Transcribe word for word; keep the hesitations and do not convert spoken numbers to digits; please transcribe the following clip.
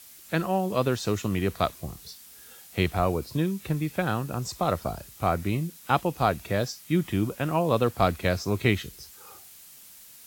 and all other social media platforms. Hey Pal, What's New can be found on Spotify, Podbean, Apple Podcasts, YouTube, and all other podcast locations.